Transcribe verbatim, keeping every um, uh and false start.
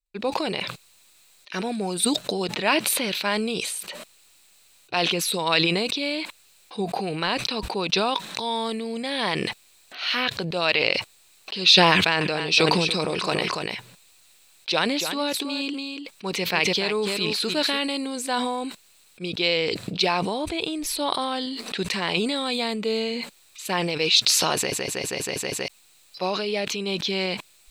بکنه. اما موضوع قدرت صرفاً نیست. بلکه سوال اینه که حکومت تا کجا قانوناً حق داره که شهروندانش رو کنترل کنه. کنه. جان استوارت میل، متفکر و فیلسوف قرن نوزدهم، میگه جواب این سوال تو تعیین آینده سرنوشت سازه. واقعیت اینه که